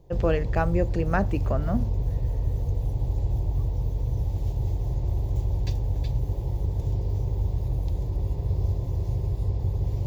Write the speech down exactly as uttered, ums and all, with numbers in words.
por el cambio climático, ¿no?